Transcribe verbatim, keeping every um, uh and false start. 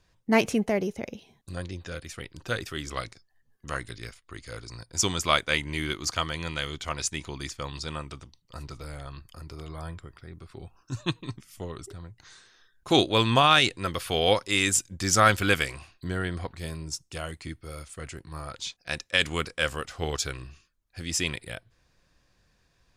nineteen thirty-three. nineteen thirty-three. And thirty-three is like a very good year for pre-code, isn't it? It's almost like they knew it was coming and they were trying to sneak all these films in under the under the um, under the line quickly before before it was coming. Cool. Well, my number four is Design for Living. Miriam Hopkins, Gary Cooper, Frederick March, and Edward Everett Horton. Have you seen it yet?